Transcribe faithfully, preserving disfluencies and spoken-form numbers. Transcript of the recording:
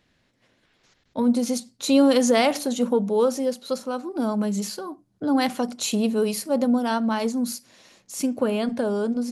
onde existiam exércitos de robôs e as pessoas falavam, não, mas isso não é factível, isso vai demorar mais uns cinquenta anos.